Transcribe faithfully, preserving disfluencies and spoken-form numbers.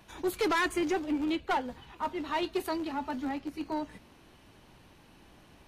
उसके बाद से जब इन्होंने कल अपने भाई के संग यहाँ पर जो है किसी को